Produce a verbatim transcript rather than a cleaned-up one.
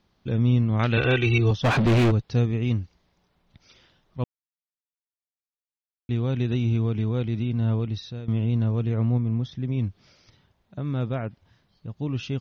الأمين وعلى آله وصحبه والتابعين لوالديه ولوالدينا وللسامعين ولعموم المسلمين. أما بعد، يقول الشيخ